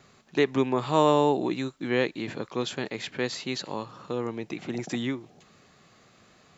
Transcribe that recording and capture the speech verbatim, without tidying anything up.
Late bloomer, how would you react if a close friend expressed his or her romantic feelings to you?